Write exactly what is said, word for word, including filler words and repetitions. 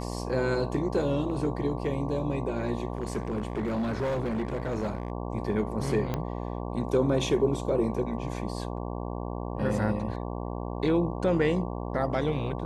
uh, trinta anos eu creio que ainda é uma idade que você pode pegar uma jovem ali pra casar, entendeu? Com você. Uhum. Então, mas chegou nos quarenta é muito difícil. Exato. É... Eu também trabalho muito